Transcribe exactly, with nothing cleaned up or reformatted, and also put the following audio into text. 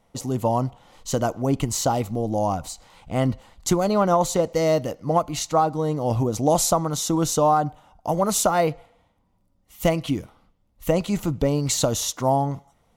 live on so that we can save more lives. And to anyone else out there that might be struggling or who has lost someone to suicide, I want to say thank you. Thank you for being so strong.